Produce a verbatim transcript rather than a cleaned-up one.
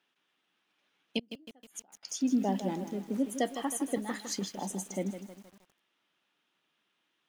Im Gegensatz zur aktiven Variante besitzt der passive Nachtschicht-Assistent